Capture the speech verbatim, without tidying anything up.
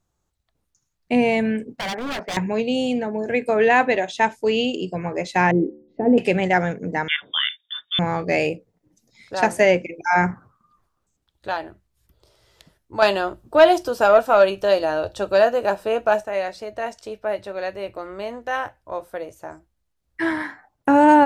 Em, para mí, o sea, es muy lindo, muy rico, bla, pero ya fui y como que ya, ya le quemé la, la mano, ok, ya sé Claro, de qué va. claro. Bueno, ¿cuál es tu sabor favorito de helado? ¿Chocolate, café, pasta de galletas, chispas de chocolate con menta o fresa?